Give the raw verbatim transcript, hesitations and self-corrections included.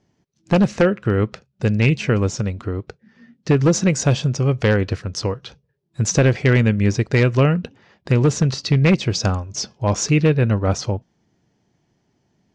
Then a third group, the nature listening group, did listening sessions of a very different sort. Instead of hearing the music they had learned, they listened to nature sounds while seated in a restful